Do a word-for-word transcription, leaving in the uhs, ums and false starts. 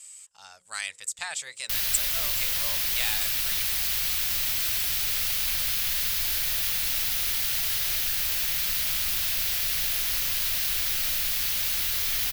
uh, Ryan Fitzpatrick, and then it's like, oh, okay, well, yeah, are you...